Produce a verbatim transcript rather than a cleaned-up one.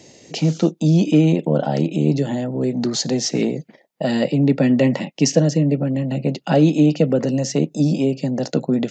देखें तो ई ए और आई ए जो हैं वो एक दूसरे से इंडिपेंडेंट है। किस तरह से इंडिपेंडेंट है कि आई ए के बदलने से ई ए के अंदर तो कोई